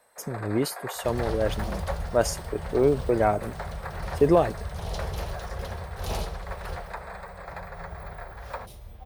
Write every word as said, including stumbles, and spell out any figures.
Невісту сьому лежного, весикою болярин. Сідлайте.